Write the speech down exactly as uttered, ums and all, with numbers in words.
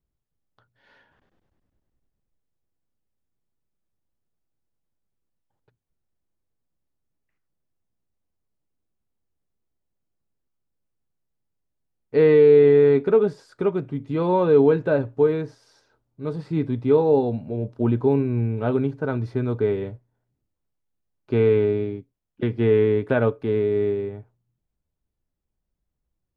Eh, creo que, es- creo que tuiteó de vuelta después, no sé si tuiteó o, o publicó un, algo en Instagram diciendo que, que, que, que, claro, que,